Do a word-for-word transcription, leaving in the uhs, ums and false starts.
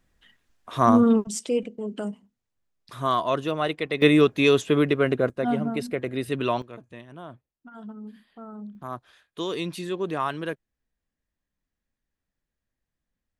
हाँ। हम्म, state quota. हाँ, और जो हमारी कैटेगरी होती है उस पर भी डिपेंड करता है कि हाँ हम हाँ किस कैटेगरी से बिलोंग करते हैं, है ना। हाँ हाँ हाँ। हाँ, तो इन चीज़ों को ध्यान में रख